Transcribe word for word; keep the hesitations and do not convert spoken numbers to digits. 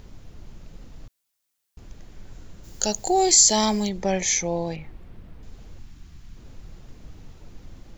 какой самый большой